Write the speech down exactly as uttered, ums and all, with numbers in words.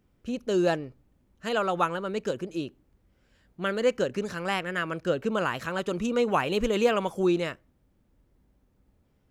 พี่เตือนให้เราระวังแล้วมันไม่เกิดขึ้นอีกมันไม่ได้เกิดขึ้นครั้งแรกนะนะมันเกิดขึ้นมาหลายครั้งแล้วจนพี่ไม่ไหวเนี่ยพี่เลยเรียกเรามาคุยเนี่ย